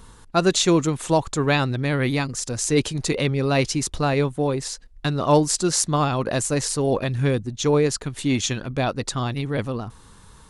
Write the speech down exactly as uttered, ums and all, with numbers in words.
Other children flocked around the merry youngster, seeking to emulate his play or voice, and the oldsters smiled as they saw and heard the joyous confusion about the tiny reveller.